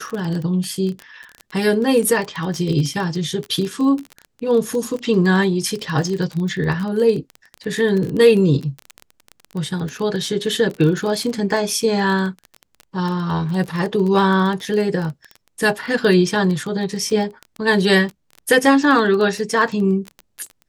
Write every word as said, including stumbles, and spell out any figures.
出来的东西，还有内在调节一下，就是皮肤用护肤品啊仪器调节的同时，然后内就是内里，我想说的是，就是比如说新陈代谢啊啊，还有排毒啊之类的，再配合一下你说的这些，我感觉再加上如果是家庭